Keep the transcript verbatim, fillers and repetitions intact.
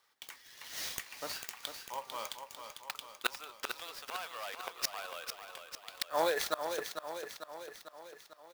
What? What? What? What? What? What? There's, a, there's another survivor icon that's highlighted. Oh, it's not. Oh, it's not. Oh, it's not. Oh, it's not. Oh, it's not.